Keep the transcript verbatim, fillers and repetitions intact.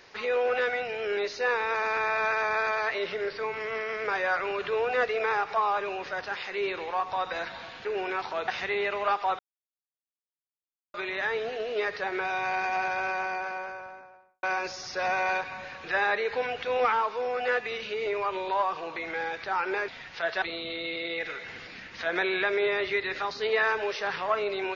يظهرون من نسائهم ثم يعودون لما قالوا فتحرير رقبة دون تحرير رقبة لأن يتماسا ذلكم توعظون به والله بما تعمل فتحرير فمن لم يجد فصيام شهرين